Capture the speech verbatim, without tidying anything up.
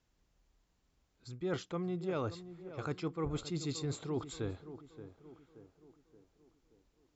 сбер что мне делать я хочу пропустить эти инструкции